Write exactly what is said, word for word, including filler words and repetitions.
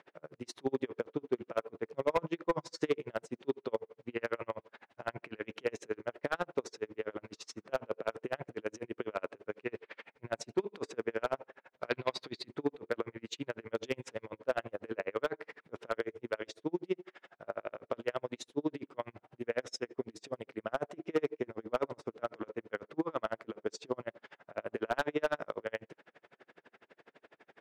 di studio per tutto il parco tecnologico, se innanzitutto vi erano anche le richieste del mercato, se vi era la necessità da parte anche delle aziende private, perché innanzitutto servirà al nostro Istituto per la Medicina d'Emergenza in Montagna dell'EURAC per fare i vari studi. Uh, parliamo di studi con diverse condizioni climatiche che non riguardano soltanto la temperatura ma anche la pressione uh, dell'aria, ovviamente